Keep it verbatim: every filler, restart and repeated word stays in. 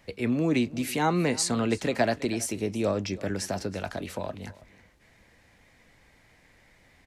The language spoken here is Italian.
e muri di fiamme sono le tre caratteristiche di oggi per lo stato della California.